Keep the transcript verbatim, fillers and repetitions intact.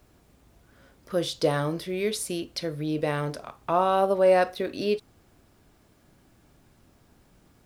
Push down through your seat to rebound all the way up through each